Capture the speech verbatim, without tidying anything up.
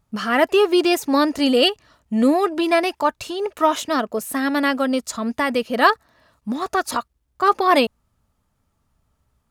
भारतीय विदेश मन्त्रीले नोटबिना नै कठिन प्रश्नहरूको सामना गर्ने क्षमता देखेर म त छक्क परेँ।